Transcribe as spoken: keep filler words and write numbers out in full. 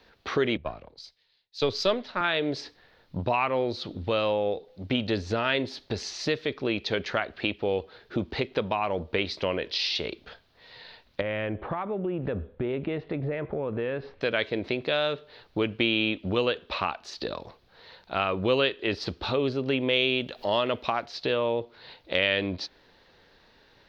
pretty bottles. So sometimes bottles will be designed specifically to attract people who pick the bottle based on its shape. And probably the biggest example of this that I can think of would be Willet pot still. Uh, Willet is supposedly made on a pot still, and